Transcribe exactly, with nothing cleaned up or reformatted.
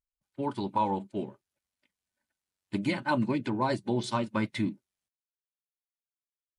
four to the power of four. Again, I'm going to rise both sides by two.